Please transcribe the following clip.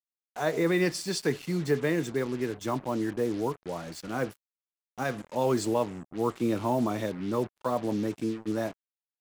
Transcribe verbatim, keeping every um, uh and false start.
I, I mean, it's just a huge advantage to be able to get a jump on your day work-wise. And I've I've always loved working at home. I had no problem making that